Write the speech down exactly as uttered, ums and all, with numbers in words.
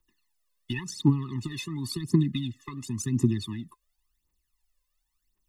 Yes, well, inflation will certainly be front and centre this week.